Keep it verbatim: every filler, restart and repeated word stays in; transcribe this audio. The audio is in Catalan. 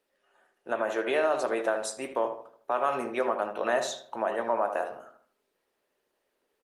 La majoria dels habitants d'Ipoh parlen l'idioma cantonès com a llengua materna.